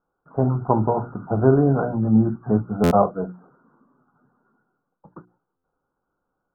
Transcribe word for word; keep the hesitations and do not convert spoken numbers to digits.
came from both the pavilion and the newspapers about this.